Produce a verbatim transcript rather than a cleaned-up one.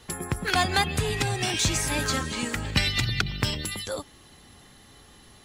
Ma al mattino non ci sei già più.